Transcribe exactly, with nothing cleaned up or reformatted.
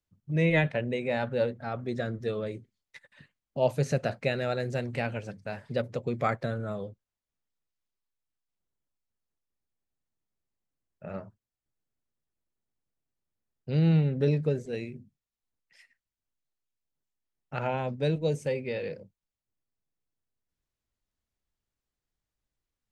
नहीं यार, ठंडे के आप आप भी जानते हो भाई, ऑफिस से थक के आने वाला इंसान क्या कर सकता है जब तक कोई पार्टनर ना हो। हाँ। हम्म, बिल्कुल सही। हाँ बिल्कुल सही कह रहे हो।